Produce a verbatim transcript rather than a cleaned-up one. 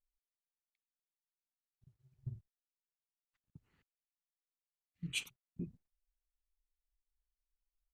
Tu-